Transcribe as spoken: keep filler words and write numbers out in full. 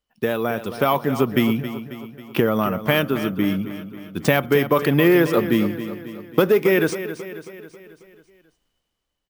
The Atlanta Falcons a B, Carolina Panthers a B, the Tampa Bay Buccaneers a B, but they gave us